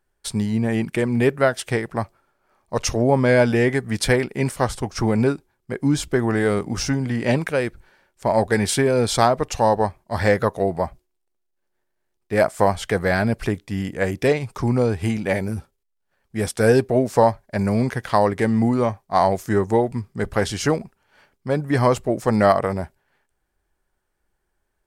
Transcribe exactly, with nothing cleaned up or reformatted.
snigende ind gennem netværkskabler og truer med at lægge vital infrastruktur ned med udspekulerede usynlige angreb fra organiserede cybertropper og hackergrupper. Derfor skal værnepligtige af i dag kunne noget helt andet. Vi har stadig brug for, at nogen kan kravle gennem mudder og affyre våben med præcision, men vi har også brug for nørderne.